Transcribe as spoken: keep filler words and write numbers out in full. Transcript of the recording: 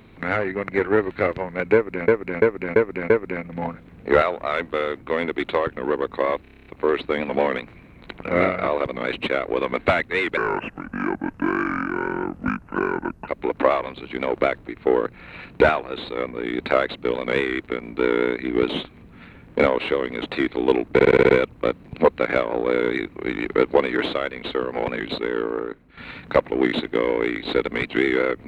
Now, how are you going to get a Riverkoff on that dividend, dividend, dividend, dividend, dividend in the morning? Well, I'm uh, going to be talking to Riverkoff the first thing in the morning. Uh, I'll have a nice chat with him. In fact, he asked me the other day, uh, we've had a couple of problems, as you know, back before Dallas and the tax bill in Abe, and uh, he was, you know, showing his teeth a little bit, but what the hell, uh, he, he, at one of your signing ceremonies there a couple of weeks ago, he said to me, gee, uh,